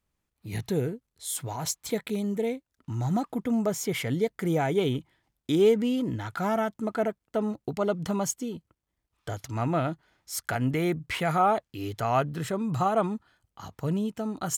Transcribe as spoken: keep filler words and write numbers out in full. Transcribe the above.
यत् स्वास्थ्यकेन्द्रे मम कुटुम्बस्य शल्यक्रियायै ए.बी. नकारात्मकरक्तम् उपलब्धम् अस्ति, तत् मम स्कन्धेभ्यः एतादृशं भारम् अपनीतम् अस्ति।